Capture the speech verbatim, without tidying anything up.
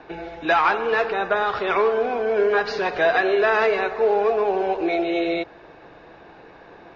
لعلك باخع نفسك ألا يكونوا مؤمنين.